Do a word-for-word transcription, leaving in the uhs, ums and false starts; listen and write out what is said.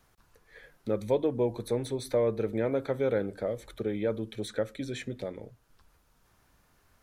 "Nad wodą bełkocącą stała drewniana kawiarenka, w której jadł truskawki ze śmietaną."